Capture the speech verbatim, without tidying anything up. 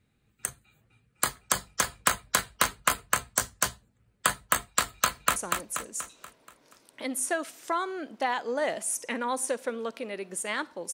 Sciences. And so from that list, and also from looking at examples